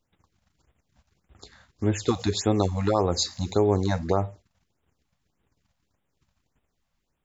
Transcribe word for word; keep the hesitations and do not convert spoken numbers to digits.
Ну что, ты все нагулялась? Никого нет, да?